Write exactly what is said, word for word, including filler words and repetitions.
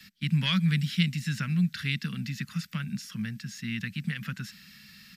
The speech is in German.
jeden Morgen, wenn ich hier in diese Sammlung trete und diese kostbaren Instrumente sehe, da geht mir einfach das